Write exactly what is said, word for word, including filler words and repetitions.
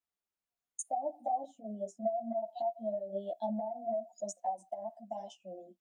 Self-Bashuri is known more popularly among locals as Dak Bashuri.